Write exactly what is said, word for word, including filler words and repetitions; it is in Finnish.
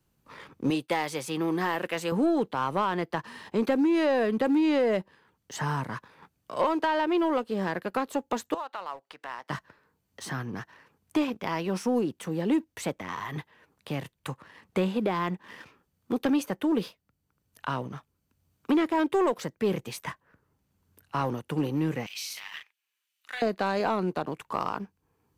Mitä se sinun härkäsi? Huutaa vaan, että entä myö, entä myö. Saara. On täällä minullakin härkä, katsoppas tuota laukkipäätä. Sanna. Tehdään jo suitsu ja lypsetään. Kerttu. Tehdään. Mutta mistä tuli? Auno. Minä käyn tulukset pirtistä. Auno tuli nyreissään. Reeta ei antanutkaan.